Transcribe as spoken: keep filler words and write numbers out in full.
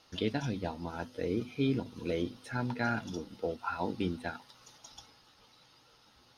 唔記得去油麻地熙龍里參加緩步跑練習